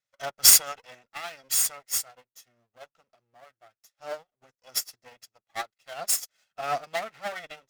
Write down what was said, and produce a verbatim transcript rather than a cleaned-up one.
episode, and I am so excited to welcome Amard Bartel with us today to the podcast. Uh, Amard, how are you doing